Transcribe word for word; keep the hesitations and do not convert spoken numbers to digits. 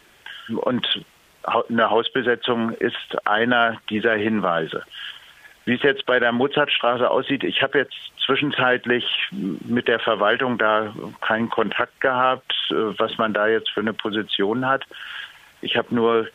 Und eine Hausbesetzung ist einer dieser Hinweise. Wie es jetzt bei der Mozartstraße aussieht, ich habe jetzt zwischenzeitlich mit der Verwaltung da keinen Kontakt gehabt, was man da jetzt für eine Position hat. Ich habe nur